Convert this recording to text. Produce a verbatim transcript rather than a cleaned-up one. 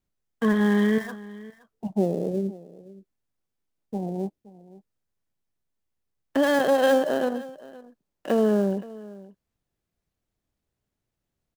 อาโอ้โฮโอ้โฮเออๆๆๆๆเออ